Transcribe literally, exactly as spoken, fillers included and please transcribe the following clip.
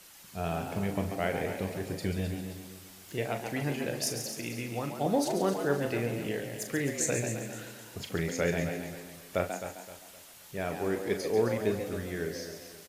uh, coming up on Friday. Don't forget to tune in. Yeah, three hundred episodes, baby. One, almost one for every day of the year. It's pretty exciting. That's pretty exciting. That's, yeah, we're, it's already been three years.